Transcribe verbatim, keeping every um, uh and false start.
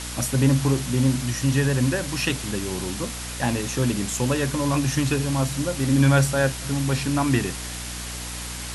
Aslında benim benim düşüncelerim de bu şekilde yoğruldu. Yani şöyle diyeyim, sola yakın olan düşüncelerim aslında benim üniversite hayatımın başından beri